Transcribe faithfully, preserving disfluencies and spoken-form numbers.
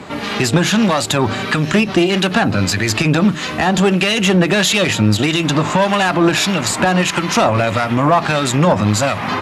His mission was to complete the independence of his kingdom and to engage in negotiations leading to the formal abolition of Spanish control over Morocco's northern zone.